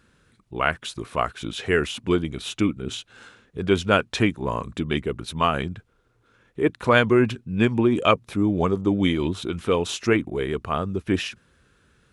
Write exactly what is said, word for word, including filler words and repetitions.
lacks the fox's hair-splitting astuteness, and does not take long to make up its mind. It clambered nimbly up through one of the wheels and fell straightway upon the fish.